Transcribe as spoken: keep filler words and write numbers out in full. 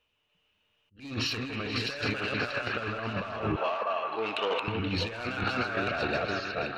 Vinse come riserva di Carta Gamballa contro Louisiana nella gara